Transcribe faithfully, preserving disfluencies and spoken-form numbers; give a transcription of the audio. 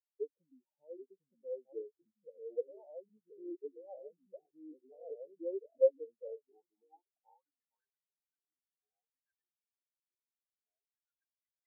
it can be hard to know where to go. But now all you do is now all you do is now all you do is know yourself.